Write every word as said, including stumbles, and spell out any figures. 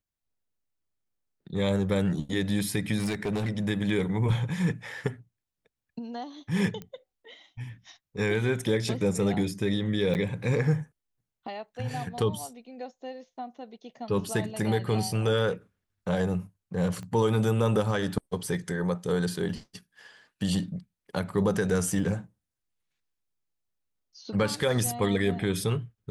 Yani ben yedi yüz sekiz yüze kadar gidebiliyorum ama Ne? evet, evet, gerçekten Nasıl sana ya? göstereyim bir ara. Hayatta inanmam Top ama bir gün gösterirsen tabii ki Top kanıtlarla sektirme gel yani. konusunda aynen. Yani futbol oynadığımdan daha iyi top sektiririm, hatta öyle söyleyeyim. Bir j- akrobat edasıyla. Başka hangi Süpermiş sporları yani. yapıyorsun?